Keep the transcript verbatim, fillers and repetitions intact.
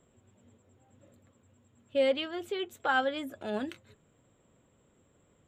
Here you will see its power is on.